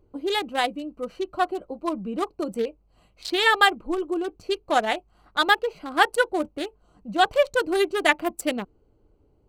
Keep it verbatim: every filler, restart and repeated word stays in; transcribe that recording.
মহিলা ড্রাইভিং প্রশিক্ষকের উপর বিরক্ত যে সে আমার ভুলগুলো ঠিক করায় আমাকে সাহায্য করতে যথেষ্ট ধৈর্য দেখাচ্ছে না।